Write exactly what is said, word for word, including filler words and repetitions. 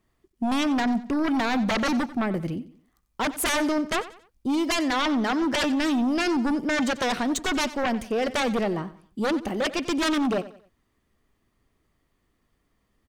ನೀವ್ ನಮ್ ಟೂರ್ನ double book ಮಾಡಿದ್ರಿ, ಅದ್ ಸಾಲದು ಅಂತ ಈಗ ನಾವ್ ನಮ್ ಗೈಡ್ನ ಇನ್ನೊಂದ್ ಗುಂಪ್ನವ್ರ ಜೊತೆ ಹಂಚ್ಕೋಬೇಕು ಅಂತ ಹೇಳ್ತಾ ಇದೀರಲ್ಲ, ಏನ್ ತಲೆ ಕೆಟ್ಟಿದ್ಯಾ ನಿಮ್ಗೆ?